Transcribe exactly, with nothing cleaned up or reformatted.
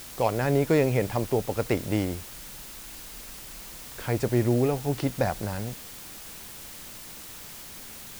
ก่อนหน้านี้ก็ยังเห็นทำตัวปกติดีใครจะไปรู้แล้วเขาคิดแบบนั้น